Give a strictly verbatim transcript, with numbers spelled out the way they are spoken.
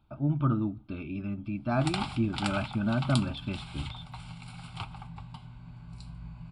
un producte identitari i relacionat amb les festes.